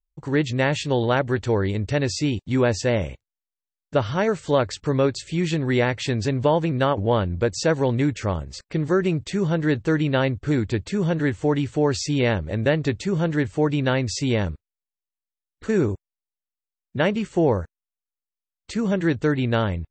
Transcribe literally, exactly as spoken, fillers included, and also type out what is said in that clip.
Oak Ridge National Laboratory in Tennessee, U S A. The higher flux promotes fusion reactions involving not one but several neutrons, converting two hundred thirty-nine P U to two hundred forty-four centimeters and then to two hundred forty-nine centimeters. P U ninety-four, two hundred thirty-nine,